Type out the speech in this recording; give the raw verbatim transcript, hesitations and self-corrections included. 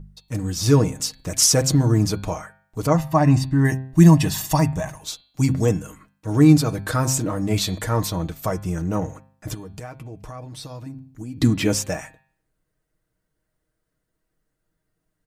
and resilience that sets Marines apart. With our fighting spirit, we don't just fight battles, we win them. Marines are the constant our nation counts on to fight the unknown, and through adaptable problem solving, we do just that.